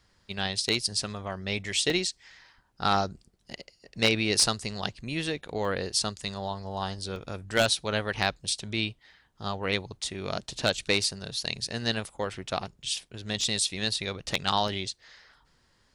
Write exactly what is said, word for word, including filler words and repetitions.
United States in some of our major cities. Uh, maybe it's something like music, or it's something along the lines of, of dress, whatever it happens to be. Uh, we're able to uh, to touch base in those things. And then, of course, we talked, just was mentioning this a few minutes ago, but technologies.